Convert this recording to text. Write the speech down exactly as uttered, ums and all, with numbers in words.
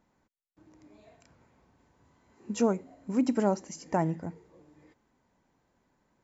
джой выйди пожалуйста из титаника